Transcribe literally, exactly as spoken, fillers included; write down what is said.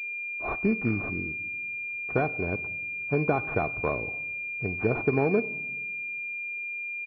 Speakeasy, TrackNet, and DocShop Pro. In just a moment,